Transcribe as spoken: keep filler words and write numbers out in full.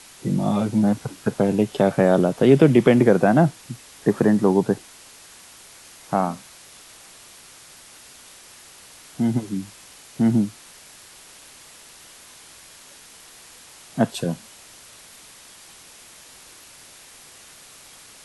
दिमाग में सबसे पहले क्या ख्याल आता है, ये तो डिपेंड करता है ना डिफरेंट लोगों पे। हाँ। हम्म हम्म हम्म हम्म, अच्छा।